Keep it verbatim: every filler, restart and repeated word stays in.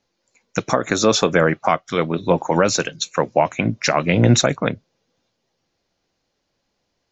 The park is also very popular with local residents for walking, jogging and cycling.